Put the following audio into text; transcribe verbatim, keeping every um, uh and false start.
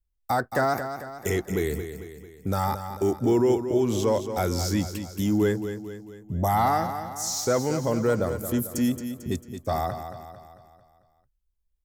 aka ekpe na okporo ụzọ Azikiwe gbaa seven hundred fifty mita